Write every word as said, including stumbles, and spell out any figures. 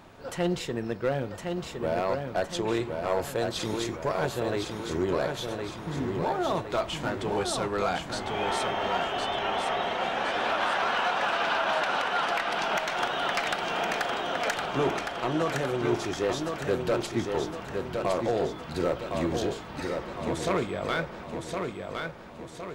Tension in the ground. Tension well, in the ground. Actually, well, our fencing is surprisingly relaxed. Why are Dutch fans always so relaxed? Always so relaxed. Look, I'm not having you suggest that Dutch people are all drug users. You're sorry, Johan. You're sorry, Johan. You're sorry.